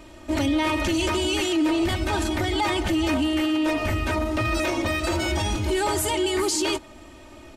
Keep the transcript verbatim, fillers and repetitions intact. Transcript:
पला केगी मिना पख पला केगी योजली उशी